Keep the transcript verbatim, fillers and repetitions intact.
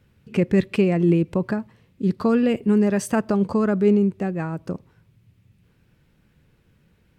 che perché all'epoca il colle non era stato ancora ben indagato.